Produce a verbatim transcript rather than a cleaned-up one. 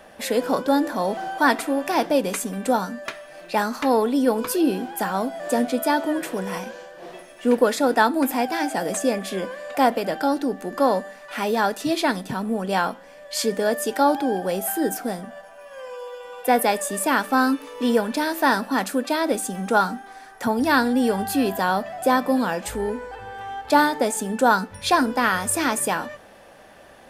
水口端头画出盖背的形状，然后利用锯凿将之加工出来。如果受到木材大小的限制，盖背的高度不够，还要贴上一条木料，使得其高度为四寸。再在其下方利用扎饭画出扎的形状，同样利用锯凿加工而出。扎的形状上大下小，